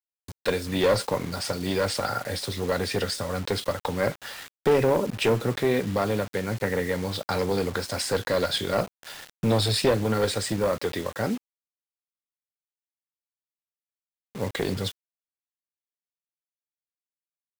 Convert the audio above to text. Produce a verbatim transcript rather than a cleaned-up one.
tres días con las salidas a estos lugares y restaurantes para comer, pero yo creo que vale la pena que agreguemos algo de lo que está cerca de la ciudad. No sé si alguna vez has ido a Teotihuacán. Ok, entonces